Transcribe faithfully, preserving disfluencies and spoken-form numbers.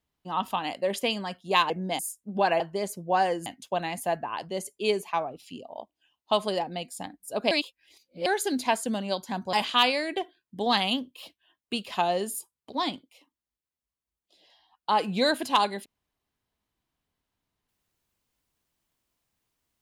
off on it. They're saying like, yeah, I miss what I, this was when I said that. This is how I feel. Hopefully that makes sense. Okay. Here are some testimonial templates. I hired blank because blank. Uh, your photography.